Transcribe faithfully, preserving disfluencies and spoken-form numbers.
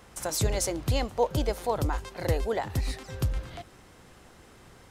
estaciones en tiempo y de forma regular.